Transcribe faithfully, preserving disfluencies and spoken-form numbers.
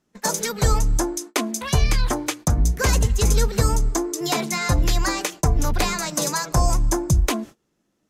Люблю, гладить их люблю, нежно обнимать, ну прямо не могу.